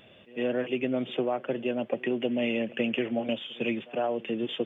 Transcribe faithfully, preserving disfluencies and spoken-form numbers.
ir lyginant su vakar diena papildomai penki žmonės užsiregistravo tai viso